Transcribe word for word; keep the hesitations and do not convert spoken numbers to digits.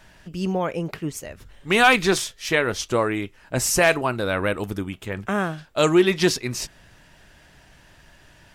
be more inclusive. May I just share a story, a sad one that I read over the weekend? Uh. A religious incident.